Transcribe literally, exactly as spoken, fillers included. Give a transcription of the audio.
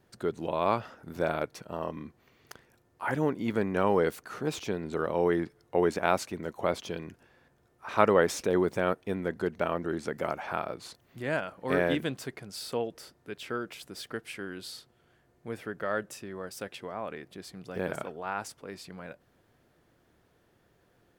good law that um, I don't even know if Christians are always always asking the question, how do I stay within in the good boundaries that God has? Yeah, or and even to consult the church, the scriptures, with regard to our sexuality. It just seems like yeah. that's the last place you might